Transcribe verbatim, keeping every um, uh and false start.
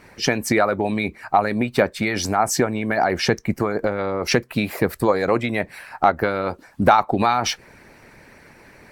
Všetci alebo my, ale my ťa tiež znásilníme aj všetky tvoje, všetkých v tvojej rodine, ak dáku máš.